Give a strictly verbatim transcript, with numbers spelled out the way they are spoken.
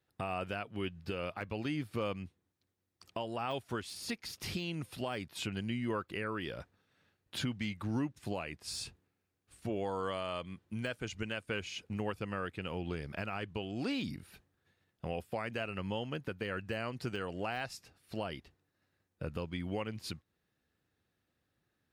uh, that would, uh, I believe, um, allow for sixteen flights from the New York area to be group flights for um, Nefesh B'Nefesh North American Olim. And I believe, and we'll find out in a moment, that they are down to their last flight. That there'll be one in September.